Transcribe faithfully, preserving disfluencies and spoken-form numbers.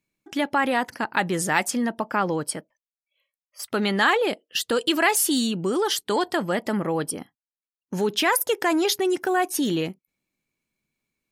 для порядка обязательно поколотят. Вспоминали, что и в России было что-то в этом роде. В участке, конечно, не колотили.